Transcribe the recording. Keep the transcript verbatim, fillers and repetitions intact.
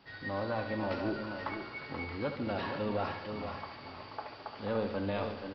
nói ra cái màu vụ rất là cơ bản. Đấy về phần leo.